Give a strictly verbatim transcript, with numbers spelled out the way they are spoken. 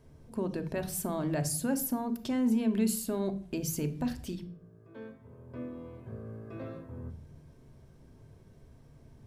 Cours de persan, la soixante-quinzième leçon, et c'est parti.